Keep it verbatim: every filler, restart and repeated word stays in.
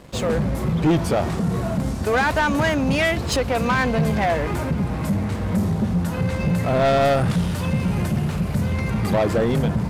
Pizza. Dhurata më e mirë që ke marrë ndonjëherë? Uh, vajza ime.